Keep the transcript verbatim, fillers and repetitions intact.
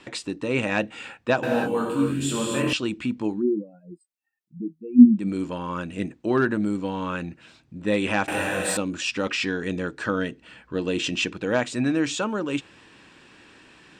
that they had, that won't work either. So eventually people realize that they need to move on. In order to move on, they have to have some structure in their current relationship with their ex. And then there's some relationships